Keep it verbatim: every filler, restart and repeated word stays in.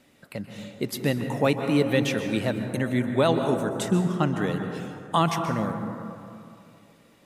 And it's been quite the adventure. We have interviewed well over two hundred entrepreneurs,